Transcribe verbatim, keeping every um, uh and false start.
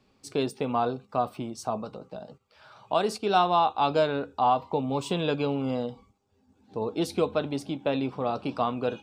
इसका इस्तेमाल काफ़ी साबित होता है। और इसके अलावा अगर आपको मोशन लगे हुए हैं तो इसके ऊपर भी इसकी पहली खुराक ही काम कर